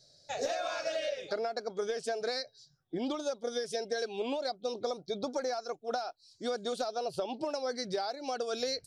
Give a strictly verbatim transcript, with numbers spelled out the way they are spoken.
ಕರ್ನಾಟಕ ಪ್ರದೇಶ ಅಂದ್ರೆ ಹಿಂದುಳಿದ ಪ್ರದೇಶ ಅಂತ ಹೇಳಿ ಮುನ್ನೂರ ಎಪ್ಪತ್ತೊಂದು ಕಲಂ ತಿದ್ದುಪಡಿ ಆದರೂ ಕೂಡ ಇವತ್ತು ದಿವಸ ಅದನ್ನು ಸಂಪೂರ್ಣವಾಗಿ ಜಾರಿ ಮಾಡುವಲ್ಲಿ